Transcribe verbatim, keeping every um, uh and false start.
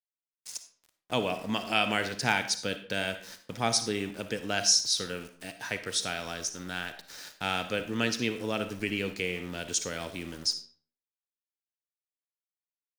Oh, well, uh, Mars Attacks, but, uh, but possibly a bit less sort of hyper-stylized than that. Uh, but reminds me of a lot of the video game uh, Destroy All Humans.